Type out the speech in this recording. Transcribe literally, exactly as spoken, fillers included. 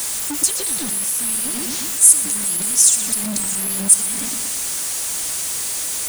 Don't be afraid, said the lady, stroking Dottery Ann's head.